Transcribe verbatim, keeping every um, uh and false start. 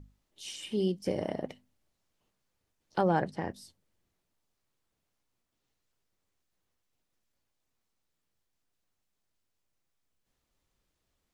She did. A lot of times.